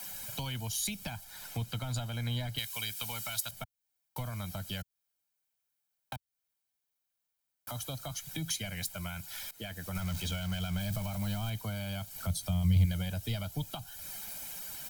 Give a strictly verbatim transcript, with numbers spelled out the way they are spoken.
toivo sitä, mutta kansainvälinen jääkiekkoliitto voi päästä koronan takia kaksituhattakaksikymmentäyksi järjestämään jääkiekon M M-kisoja. Me elämme epävarmoja aikoja ja katsotaan, mihin ne meidät vievät. Mutta